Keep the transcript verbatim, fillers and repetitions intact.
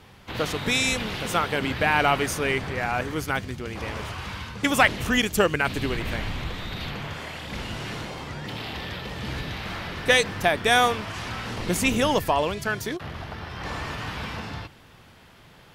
Special beam. That's not going to be bad, obviously. Yeah, he was not going to do any damage. He was like predetermined not to do anything. Okay, tag down. Does he heal the following turn too?